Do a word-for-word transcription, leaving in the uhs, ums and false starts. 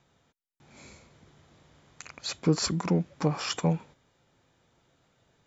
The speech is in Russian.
спецгруппа что